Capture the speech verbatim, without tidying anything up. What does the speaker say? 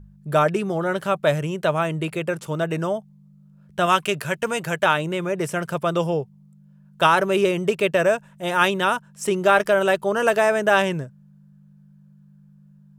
गाॾी मोड़ण खां पहिरीं तव्हां इंडिकेटरु छो न ॾिनो? तव्हां खे घटि में घटि आईने में ॾिसणु खपंदो हो। कार में इहे इंडिकेटर ऐं आईना सींगार करण लाइ कोन लॻाया वेंदा आहिनि।